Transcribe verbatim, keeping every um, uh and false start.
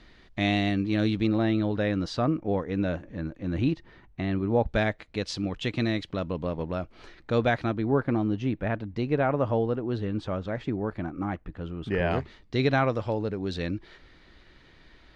and you know you've been laying all day in the sun or in the in, in the heat, and we'd walk back, get some more chicken eggs, blah blah blah blah blah, go back, and I'd be working on the Jeep. I had to dig it out of the hole that it was in, so I was actually working at night because it was yeah. colder. Dig it out of the hole that it was in.